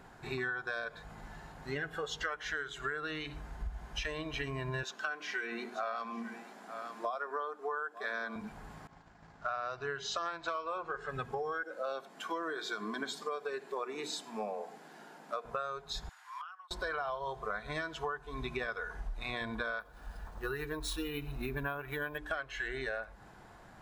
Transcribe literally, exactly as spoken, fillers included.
here that the infrastructure is really changing in this country. Um, a lot of road work, and uh, there's signs all over from the Board of Tourism, Ministro de Turismo, about manos de la obra, hands working together. And uh, you'll even see, even out here in the country, uh,